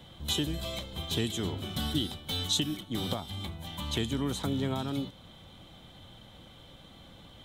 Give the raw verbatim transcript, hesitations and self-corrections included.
칠, 제주, 이, 칠, 이우다. 제주를 상징하는